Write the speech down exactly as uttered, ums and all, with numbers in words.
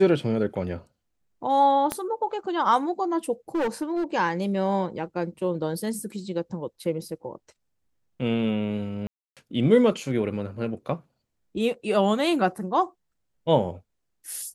를 정해야 될 거 아니야. 어, 스무고개 그냥 아무거나 좋고, 스무고개 아니면 약간 좀 넌센스 퀴즈 같은 거 재밌을 것 같아. 음, 인물 맞추기 오랜만에 한번 해볼까? 이, 이 연예인 같은 거? 어,